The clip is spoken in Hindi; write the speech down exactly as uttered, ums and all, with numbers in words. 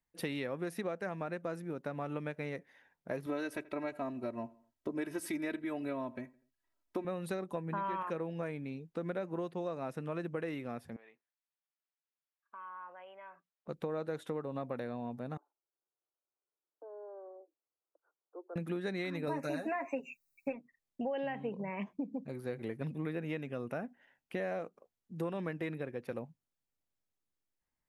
चाहिए, ऑब्वियस सी बात है, हमारे पास भी होता है। मान लो मैं कहीं एक्स वाई सेक्टर में काम कर रहा हूँ, तो मेरे से सीनियर भी होंगे वहाँ पे, तो मैं उनसे अगर कम्युनिकेट हाँ करूंगा ही नहीं तो मेरा ग्रोथ होगा कहाँ से, नॉलेज बढ़ेगी कहाँ से मेरी। हाँ वही ना। और थोड़ा तो एक्सट्रोवर्ट होना पड़ेगा वहाँ पे ना। हम्म। तो कंक्लूजन यही निकलता बस है। इतना सीख बोलना सीखना है। एग्जैक्टली, कंक्लूजन ये निकलता है कि दोनों मेंटेन करके चलो।